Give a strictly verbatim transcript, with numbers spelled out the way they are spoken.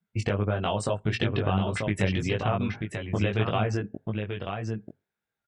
sich darüber hinaus auf bestimmte Warnungen spezialisiert haben. Und Level drei sind und Level drei sind